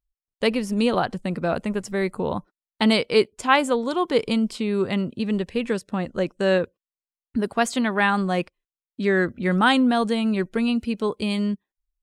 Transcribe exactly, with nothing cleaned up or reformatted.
that gives me a lot to think about. I think that's very cool. And it, it ties a little bit into, and even to Pedro's point, like the the question around like you're, you're mind melding, you're bringing people in